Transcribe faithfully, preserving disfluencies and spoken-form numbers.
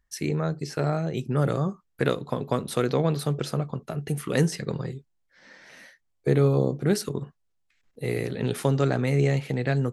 Sí, más quizás ignoro, pero con- con- sobre todo cuando son personas con tanta influencia como ellos. Pero, pero eso, po. Eh, en el fondo la media en general no